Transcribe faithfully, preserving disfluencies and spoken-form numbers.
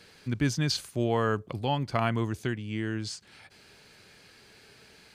in the business for a long time, over thirty years.